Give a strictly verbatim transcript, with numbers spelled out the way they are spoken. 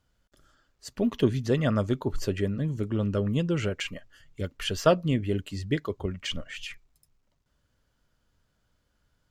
Z punktu widzenia nawyków codziennych wyglądał niedorzecznie, jak przesadnie wielki zbieg okoliczności.